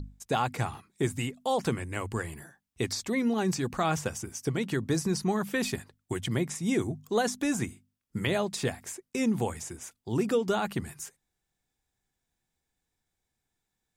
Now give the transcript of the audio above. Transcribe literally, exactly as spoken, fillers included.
dot com is the ultimate no-brainer. It streamlines your processes to make your business more efficient, which makes you less busy. Mail checks, invoices, legal documents,